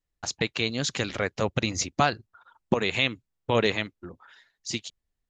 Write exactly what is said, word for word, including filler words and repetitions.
más pequeños que el reto principal. Por ejemplo, por ejemplo, si